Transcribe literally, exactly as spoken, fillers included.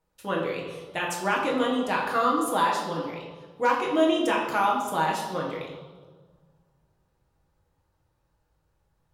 Wondery. That's rocketmoney.com slash Wondery. rocketmoney.com slash Wondery.